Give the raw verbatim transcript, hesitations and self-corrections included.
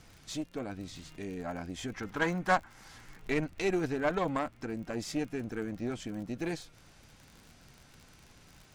Cito a las, eh, a las dieciocho treinta. En Héroes de la Loma, treinta y siete entre veintidós y veintitrés.